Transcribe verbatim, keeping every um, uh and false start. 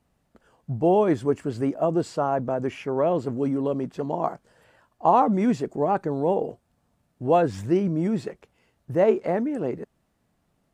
Boys, which was the other side by the Shirelles of Will You Love Me Tomorrow. Our music, rock and roll, was the music. They emulated.